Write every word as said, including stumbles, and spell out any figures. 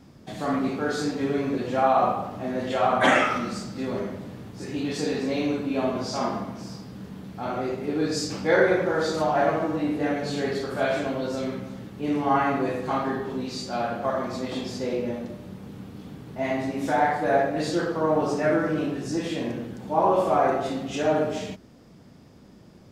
from the person doing the job and the job that he's doing. So he just said his name would be on the summons. Um, it, it was very impersonal. I don't believe demonstrates professionalism in line with Concord Police uh, Department's mission statement. And the fact that Mister Pearl was never in a position qualified to judge